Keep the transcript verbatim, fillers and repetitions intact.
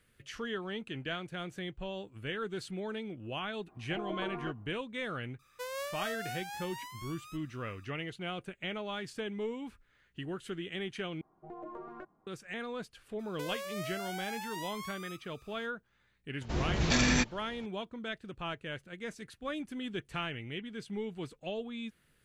Tria Rink in downtown Saint Paul. There this morning, Wild general manager Bill Guerin fired head coach Bruce Boudreau. Joining us now to analyze said move, he works for the N H L analyst, former Lightning general manager, longtime N H L player. It is Brian. Brian, welcome back to the podcast. I guess explain to me the timing. Maybe this move was always